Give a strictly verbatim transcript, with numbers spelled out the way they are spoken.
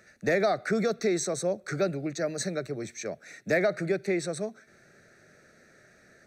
내가 그 곁에 있어서 그가 누굴지 한번 생각해 보십시오. 내가 그 곁에 있어서